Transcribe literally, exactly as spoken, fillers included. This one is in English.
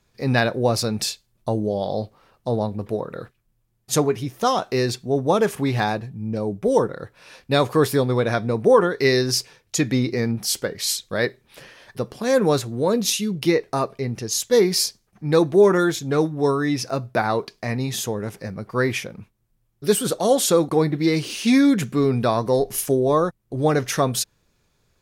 in that it wasn't a wall along the border. So what he thought is, well, what if we had no border? Now, of course, the only way to have no border is to be in space, right? The plan was, once you get up into space, no borders, no worries about any sort of immigration. This was also going to be a huge boondoggle for one of Trump's